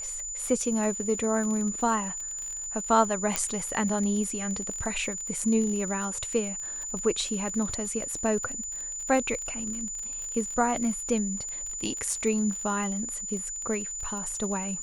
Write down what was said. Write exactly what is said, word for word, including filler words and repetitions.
sitting over the drawing-room fire, her father restless and uneasy under the pressure of this newly aroused fear, of which he had not as yet spoken. Frederick came in. His brightness dimmed, but the extreme violence of his grief passed away.